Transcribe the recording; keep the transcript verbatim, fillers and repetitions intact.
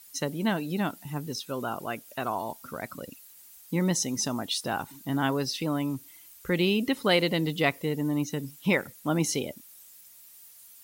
said, you know, you don't have this filled out like at all correctly. You're missing so much stuff. And I was feeling pretty deflated and dejected. And then he said, here, let me see it.